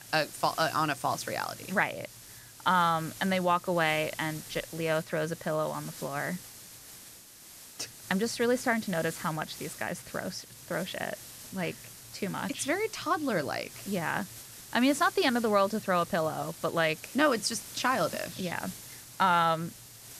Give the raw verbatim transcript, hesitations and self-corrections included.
a fa- uh, on a false reality. Right. Um, and they walk away, and J- Leo throws a pillow on the floor. I'm just really starting to notice how much these guys throw throw shit. Like, too much. It's very toddler-like. Yeah. I mean, it's not the end of the world to throw a pillow, but, like... No, it's just childish. Yeah. Um,